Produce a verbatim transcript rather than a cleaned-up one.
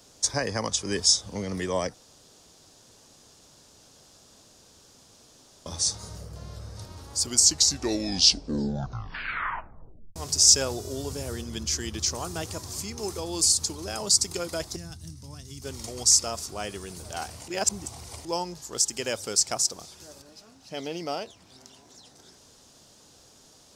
Hey, how much for this? I'm going to be like, so it's sixty dollars. Time to sell all of our inventory to try and make up a few more dollars to allow us to go back out and buy even more stuff later in the day. We had long for us to get our first customer. How many, mate?